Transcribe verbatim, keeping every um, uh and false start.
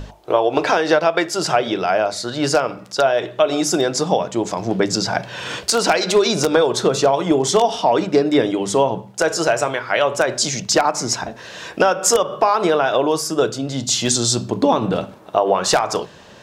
啊，我们看一下它被制裁以来啊，实际上在二零一四年之后啊，就反复被制裁，制裁就一直没有撤销，有时候好一点点，有时候在制裁上面还要再继续加制裁。那这八年来，俄罗斯的经济其实是不断的啊往下走。